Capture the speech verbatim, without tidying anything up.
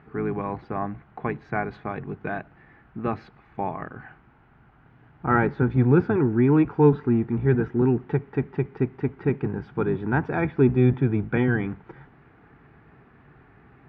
really well, so I'm quite satisfied with that thus far. Alright, so if you listen really closely, you can hear this little tick, tick, tick, tick, tick, tick in this footage, and that's actually due to the bearing